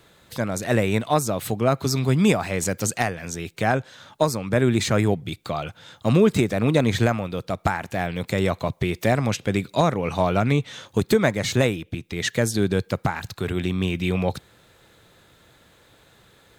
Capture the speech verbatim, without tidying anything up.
Az elején azzal foglalkozunk, hogy mi a helyzet az ellenzékkel, azon belül is a Jobbikkal. A múlt héten ugyanis lemondott a párt elnöke Jakab Péter, most pedig arról hallani, hogy tömeges leépítés kezdődött a párt körüli médiumok